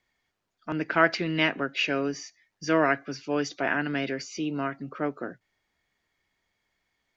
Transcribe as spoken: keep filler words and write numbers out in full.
On the Cartoon Network shows, Zorak was voiced by animator C. Martin Croker.